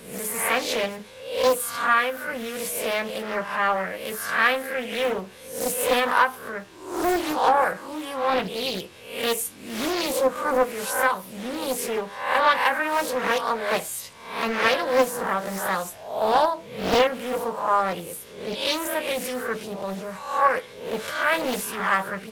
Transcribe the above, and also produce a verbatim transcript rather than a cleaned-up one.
this ascension, it's time for you to stand in your power. It's time for you to stand up for who you are, who you want to be. It's, you need to approve of yourself. You need to, I want everyone to write a list, and write a list about themselves. All their beautiful qualities, the things that they do for people, your heart, the kindness you have for people.